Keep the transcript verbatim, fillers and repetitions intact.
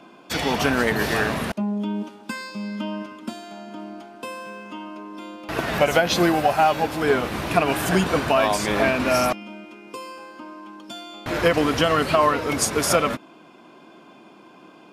generator here. But eventually we'll have hopefully a kind of a fleet of bikes oh, and uh, able to generate power instead of